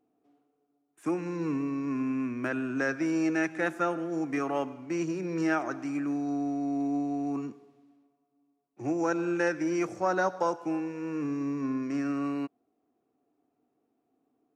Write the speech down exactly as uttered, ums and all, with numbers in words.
ثم الذين كفروا بربهم يعدلون هو الذي خلقكم من